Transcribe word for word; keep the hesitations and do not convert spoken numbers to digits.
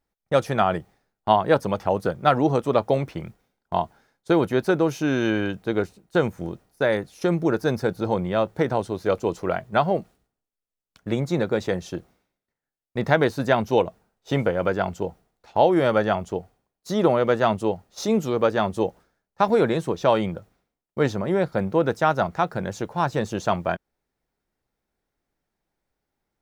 要去哪里啊？要怎么调整？那如何做到公平啊？所以我觉得这都是这个政府在宣布了政策之后，你要配套措施要做出来。然后邻近的各县市，你台北市这样做了，新北要不要这样做？桃园要不要这样做？基隆要不要这样做？新竹要不要这样做？它会有连锁效应的。为什么？因为很多的家长他可能是跨县市上班，